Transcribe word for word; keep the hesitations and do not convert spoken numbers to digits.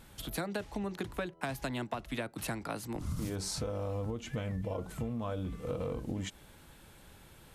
Ստության դեպքում ընդգրկվել հայաստանյան պատվիրակության կազմում։ Ես ոչ միայն Բաքվում, այլ ուրիշ